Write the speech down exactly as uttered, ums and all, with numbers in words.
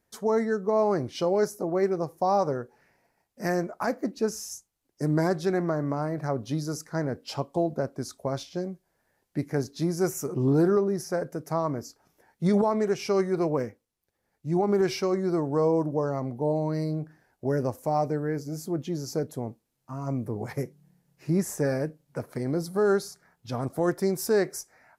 where you're going. Show us the way to the Father. And I could just imagine in my mind how Jesus kind of chuckled at this question, because Jesus literally said to Thomas, you want me to show you the way? You want me to show you the road where I'm going, where the Father is? This is what Jesus said to him. I'm the way. He said the famous verse, John fourteen six,